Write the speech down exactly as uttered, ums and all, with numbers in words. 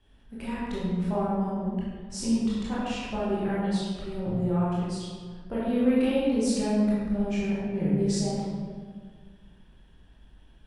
The captain, for a moment, seemed touched by the earnest appeal of the artist, but he regained his stern composure and merely said,